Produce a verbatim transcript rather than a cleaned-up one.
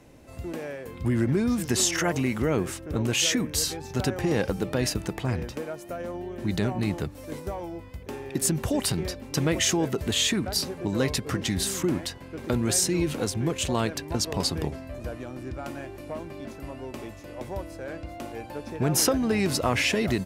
We remove the straggly growth and the shoots that appear at the base of the plant. We don't need them. It's important to make sure that the shoots will later produce fruit and receive as much light as possible. When some leaves are shaded